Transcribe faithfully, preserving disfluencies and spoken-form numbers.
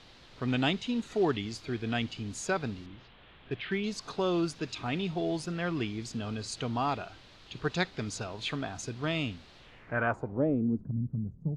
From the nineteen forties through the nineteen seventies, the trees closed the tiny holes in their leaves known as stomata to protect themselves from acid rain. That acid rain was coming from the sulfur